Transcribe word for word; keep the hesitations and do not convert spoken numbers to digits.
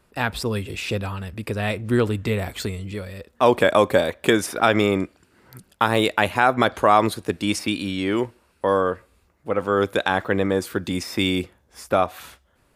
absolutely just shit on it because I really did actually enjoy it. Okay, okay. Because, I mean, I I have my problems with the D C E U, or whatever the acronym is for D C stuff.